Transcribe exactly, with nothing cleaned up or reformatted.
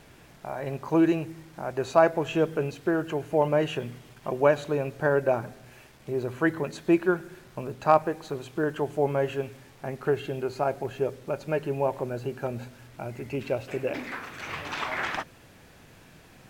uh, including uh, discipleship and spiritual formation, a Wesleyan paradigm. He is a frequent speaker on the topics of spiritual formation and Christian discipleship. Let's make him welcome as he comes uh, to teach us today.